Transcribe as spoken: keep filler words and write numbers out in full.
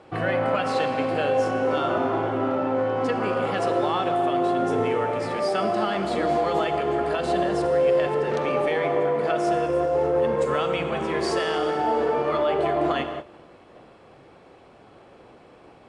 Great question, because um, timpani has a lot of functions in the orchestra. Sometimes you're more like a percussionist, where you have to be very percussive and drummy with your sound, or like you're playing